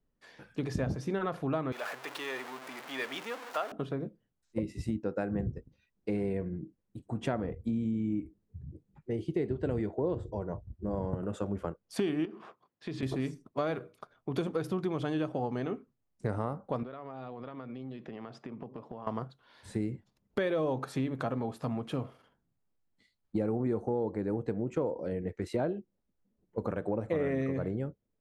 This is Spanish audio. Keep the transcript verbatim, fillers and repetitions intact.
Yo que sé, asesinan a fulano y la gente quiere pide vídeo, tal, no sé qué. Sí, sí, sí, totalmente. Eh, escúchame, ¿y me dijiste que te gustan los videojuegos o no? No, no sos muy fan. Sí, sí, sí, sí. A ver, estos estos últimos años ya juego menos. Ajá, Cuando era más, cuando era más niño y tenía más tiempo, pues jugaba más. sí. Pero sí, claro, me gusta mucho. ¿Y algún videojuego que te guste mucho en especial o que recuerdes con, con Eh, cariño?